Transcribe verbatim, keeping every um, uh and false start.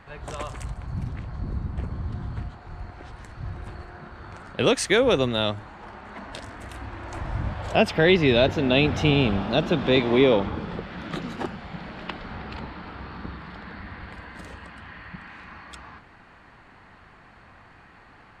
Legs off. It looks good with them though. That's crazy. That's a nineteen. That's a big wheel.